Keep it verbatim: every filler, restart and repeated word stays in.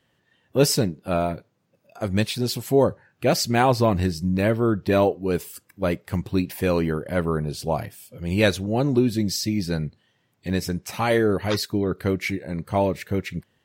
Listen, uh, I've mentioned this before. Gus Malzahn has never dealt with like complete failure ever in his life. I mean, he has one losing season in his entire high schooler coaching and college coaching